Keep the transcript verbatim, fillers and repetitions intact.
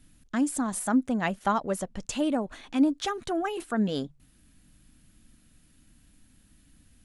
I saw something I thought was a potato, and it jumped away from me.